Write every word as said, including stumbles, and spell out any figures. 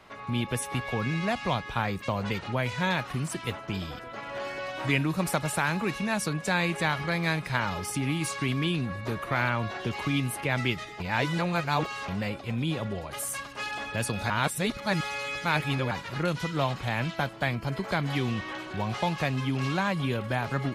มีประสิทธิผลและปลอดภัยต่อเด็กวัย ห้าถึงสิบเอ็ด ปีเรียนรู้คำศัพท์ภาษาอังกฤษที่น่าสนใจจากรายงานข่าวซีรีส์สตรีมมิ่ง The Crown The Queen's Gambit ไอ้น้องเราใน Emmy Awards และส่งท้ายในวันมาคีนวัตเริ่มทดลองแผนตัดแต่งพันธุกรรมยุงหวังป้องกันยุงล่าเหยื่อแบบระบุ